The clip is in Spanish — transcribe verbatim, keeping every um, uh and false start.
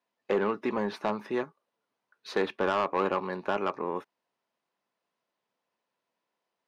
En última instancia, se esperaba poder aumentar la producción.